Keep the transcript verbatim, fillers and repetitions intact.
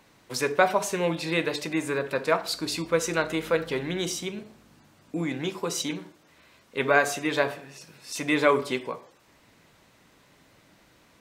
Vous n'êtes pas forcément obligé d'acheter des adaptateurs parce que si vous passez d'un téléphone qui a une mini SIM ou une micro SIM, et bah c'est déjà, c'est déjà ok quoi.